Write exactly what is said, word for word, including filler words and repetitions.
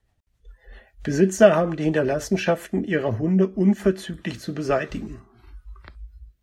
Besitzer haben die Hinterlassenschaften ihrer Hunde unverzüglich zu beseitigen.